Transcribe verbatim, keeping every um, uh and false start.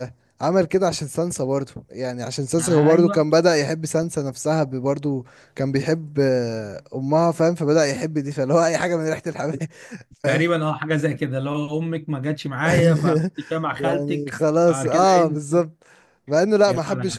عمل كده عشان سانسا برضه، يعني عشان سانسا هو برضه ايوه. كان بدأ يحب سانسا نفسها ب- برضه كان بيحب آه، امها، فاهم؟ فبدأ يحب دي، فاللي هو اي حاجه من ريحه الحمام. فاهم؟ تقريبا اه حاجه زي كده، اللي هو امك ما جاتش معايا فكنت مع يعني خالتك. خلاص، بعد كده اه ايه؟ بالظبط. مع انه لا، ما يلا حبش